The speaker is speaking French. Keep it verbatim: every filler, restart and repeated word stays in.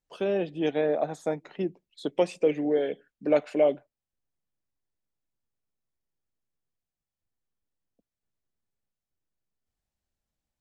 Après, je dirais Assassin's Creed. Je sais pas si tu as joué Black Flag.